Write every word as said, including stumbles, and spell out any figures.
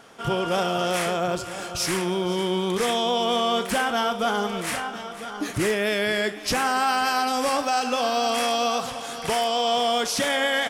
پر از شور و طربم، یک کرم و بلاخ باشه